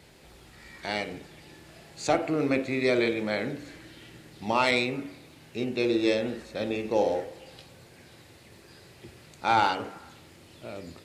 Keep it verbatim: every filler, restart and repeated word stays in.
And subtle material elements, mind, intelligence and ego are uh,